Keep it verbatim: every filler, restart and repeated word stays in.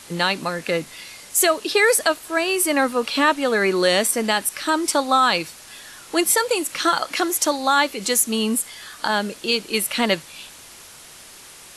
night market. So here's a phrase in our vocabulary list, and that's come to life. When something co- comes to life, it just means um, it is kind of